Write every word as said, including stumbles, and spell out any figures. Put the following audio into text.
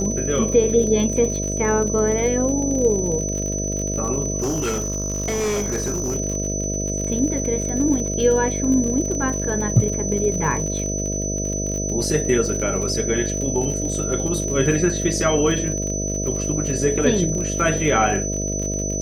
Entendeu? Inteligência artificial agora é o... Tá no boom, né? É... Tá crescendo muito. Sim, tá crescendo muito. E eu acho muito bacana a aplicabilidade. Com certeza, cara. Você ganha, tipo, um bom funcionário. É como se... A inteligência artificial hoje, eu costumo dizer que ela Sim. é tipo um estagiário.